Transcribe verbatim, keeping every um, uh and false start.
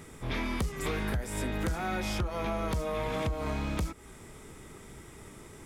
твой кастинг прошел.